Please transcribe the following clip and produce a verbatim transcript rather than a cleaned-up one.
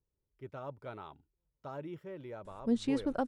When she is with